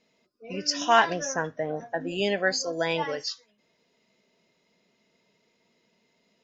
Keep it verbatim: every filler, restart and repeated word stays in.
You taught me something of the universal language.